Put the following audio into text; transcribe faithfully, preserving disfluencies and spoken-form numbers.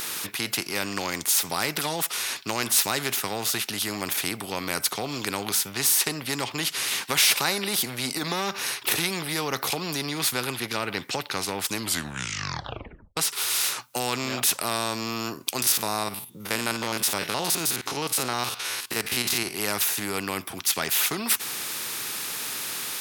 P T R neun Punkt zwei drauf. neun Punkt zwei wird voraussichtlich irgendwann Februar, März kommen. Genaues wissen wir noch nicht. Wahrscheinlich, wie immer, kriegen wir oder kommen die News, während wir gerade den Podcast aufnehmen. Und, ja. ähm, und zwar, wenn dann neun Punkt zwei draußen ist, wird kurz danach der P T R für neun Punkt fünfundzwanzig